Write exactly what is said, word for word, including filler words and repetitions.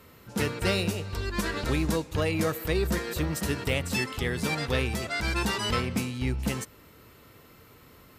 Today, we will play your favorite tunes to dance your cares away. Maybe you can